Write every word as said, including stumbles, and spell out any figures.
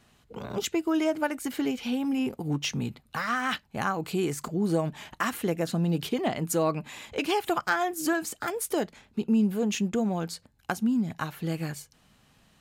Spekuleert wat ik ze vielleicht heimlich rutschmied. Ah, ja, okay, ist grusam. Affleckers von meine Kinder entsorgen. Ich hef doch allen selbst anstört mit min Wünschen dummholz. As mine Affleckers.